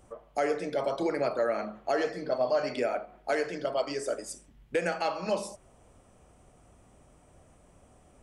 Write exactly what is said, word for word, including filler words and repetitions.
or you think of a Tony Mataran, or you think of a bodyguard, or you think of a B S A D C. Then I have no